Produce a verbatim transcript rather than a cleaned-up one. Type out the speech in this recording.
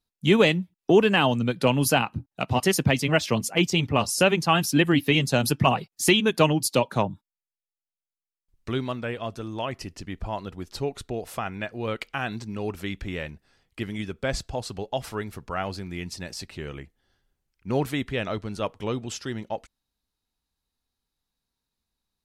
You win. Order now on the McDonald's app. At participating restaurants, eighteen plus, serving times, delivery fee and terms apply. See mcdonalds dot com. Blue Monday are delighted to be partnered with TalkSport Fan Network and NordVPN, giving you the best possible offering for browsing the internet securely. NordVPN opens up global streaming options